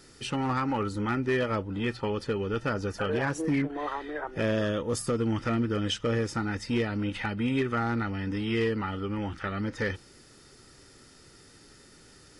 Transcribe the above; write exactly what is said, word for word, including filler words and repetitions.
شما هم آرزومند قبولی طاعات عبادات حضرت عالی هستیم. استاد محترم دانشگاه صنعتی امیرکبیر و نماینده مردم محترم تهران.